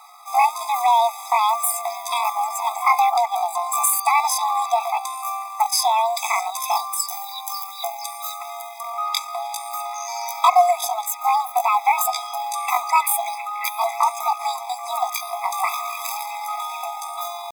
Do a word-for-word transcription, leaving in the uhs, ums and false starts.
like an array of plants, animals, and other organisms astonishingly different, but sharing common traits. Evolution explains the diversity, complexity, and ultimately the unity of life.